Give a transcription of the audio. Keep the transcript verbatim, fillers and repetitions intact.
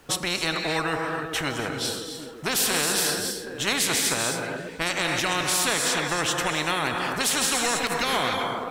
must be in order to this. This is, Jesus said in John six and verse twenty-nine, this is the work of God,